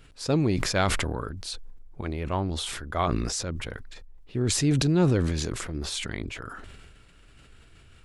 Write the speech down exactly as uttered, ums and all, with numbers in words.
Some weeks afterwards, when he had almost forgotten the subject, he received another visit from the stranger.